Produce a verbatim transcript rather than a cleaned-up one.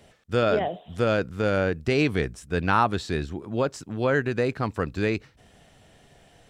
The yes. the the Davids, the novices. What's where do they come from? Do they